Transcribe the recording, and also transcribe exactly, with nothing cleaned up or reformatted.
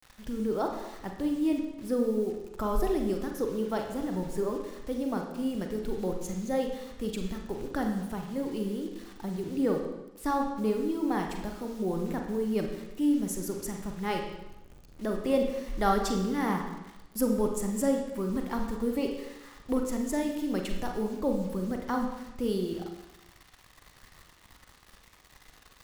thư nữa. À, tuy nhiên dù có rất là nhiều tác dụng như vậy, rất là bổ dưỡng, thế nhưng mà khi mà tiêu thụ bột sắn dây thì chúng ta cũng cần phải lưu ý ở những điều sau nếu như mà chúng ta không muốn gặp nguy hiểm khi mà sử dụng sản phẩm này. Đầu tiên đó chính là dùng bột sắn dây với mật ong thưa quý vị. Bột sắn dây khi mà chúng ta uống cùng với mật ong thì